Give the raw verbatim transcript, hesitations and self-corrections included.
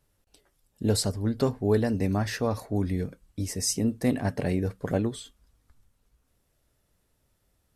Los adultos vuelan de mayo a julio y se sienten atraídos por la luz.